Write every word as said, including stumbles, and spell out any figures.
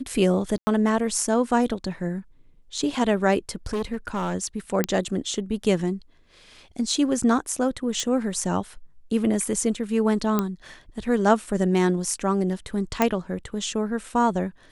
feel that on a matter so vital to her, she had a right to plead her cause before judgment should be given, and she was not slow to assure herself, even as this interview went on, that her love for the man was strong enough to entitle her to assure her father